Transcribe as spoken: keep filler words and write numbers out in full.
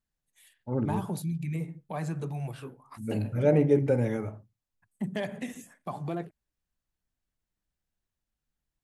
قول معايا لي. خمسمية جنيه وعايز ابدا بهم مشروع. ده انت غني جدا يا جدع. فخد بالك